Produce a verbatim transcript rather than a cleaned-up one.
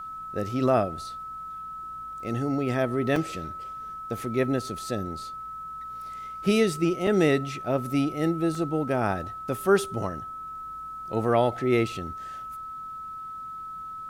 that he loves, in whom we have redemption, the forgiveness of sins. He is the image of the invisible God, the firstborn over all creation.